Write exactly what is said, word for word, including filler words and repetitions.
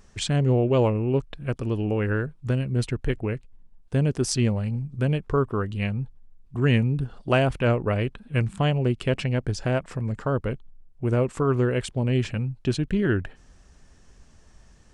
Samuel Weller looked at the little lawyer, then at Mister Pickwick, then at the ceiling, then at Perker again, grinned, laughed outright, and finally, catching up his hat from the carpet, without further explanation, disappeared.